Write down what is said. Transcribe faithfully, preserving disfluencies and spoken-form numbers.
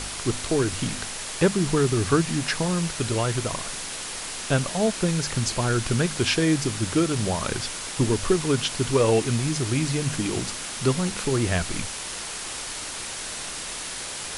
with torrid heat. Everywhere their verdure charmed the delighted eye. And all things conspired to make the shades of the good and wise, who were privileged to dwell in these Elysian fields, delightfully happy.